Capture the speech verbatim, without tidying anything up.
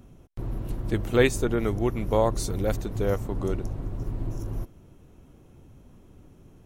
They placed it in a wooden box and left it there for good.